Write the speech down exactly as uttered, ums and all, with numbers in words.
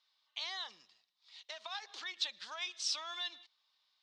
end. If I preach a great sermon